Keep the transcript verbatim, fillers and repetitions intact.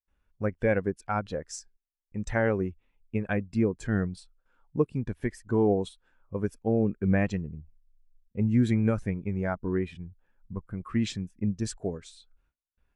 like that of its objects, entirely in ideal terms, looking to fix goals of its own imagining, and using nothing in the operation but concretions in discourse.